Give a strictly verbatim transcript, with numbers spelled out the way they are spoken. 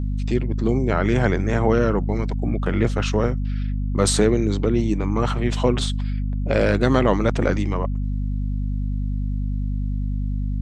كتير بتلومني عليها لأن هي هواية ربما تكون مكلفة شوية، بس هي بالنسبة لي دمها خفيف خالص. آه، جمع العملات القديمة بقى.